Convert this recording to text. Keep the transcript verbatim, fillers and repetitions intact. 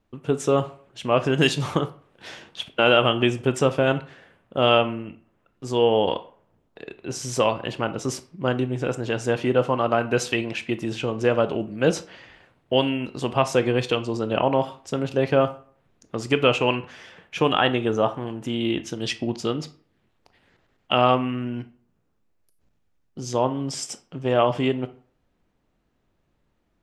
Pizza. Ich mag sie nicht nur. Ich bin halt einfach ein riesen Pizza-Fan. Ähm, so, es ist auch, ich meine, es ist mein Lieblingsessen. Ich esse sehr viel davon. Allein deswegen spielt diese schon sehr weit oben mit. Und so Pasta-Gerichte und so sind ja auch noch ziemlich lecker. Also es gibt da schon, schon einige Sachen, die ziemlich gut sind. Ähm, sonst wäre auf jeden